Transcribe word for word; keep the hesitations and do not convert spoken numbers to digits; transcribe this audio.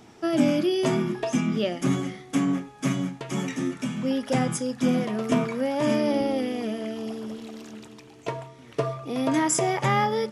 But it is, yeah. We got to get away. And I said,